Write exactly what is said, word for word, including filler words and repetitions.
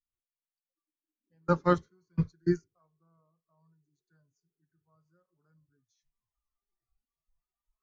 In the first few centuries of the town's existence, it was a wooden bridge.